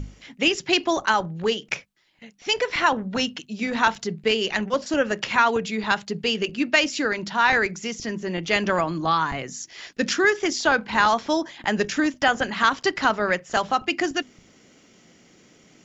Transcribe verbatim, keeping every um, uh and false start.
These people are weak. Think of how weak you have to be and what sort of a coward you have to be that you base your entire existence and agenda on lies. The truth is so powerful, and the truth doesn't have to cover itself up because the